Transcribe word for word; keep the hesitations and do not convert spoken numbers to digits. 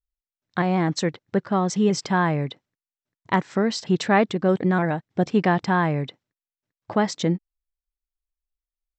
I answered, because he is tired. At first he tried to go to Nara, but he got tired. Question.